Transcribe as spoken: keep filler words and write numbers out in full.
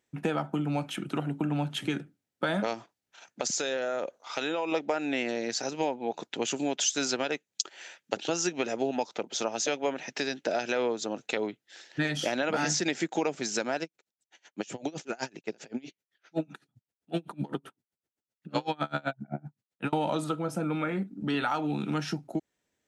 متابع كل ماتش، بتروح لكل ماتش كده، فاهم؟ اه بس آه، خليني اقول لك بقى ان ساعات ما ما كنت بشوف ماتشات الزمالك بتمزج بلعبهم اكتر بصراحه. سيبك بقى من حته انت اهلاوي وزملكاوي، ماشي يعني انا بحس معاك. ان في كوره في الزمالك مش موجوده في الاهلي كده، فاهمني؟ ممكن ممكن برضه اللي هو اللي هو قصدك مثلا اللي هم ايه بيلعبوا يمشوا الكوره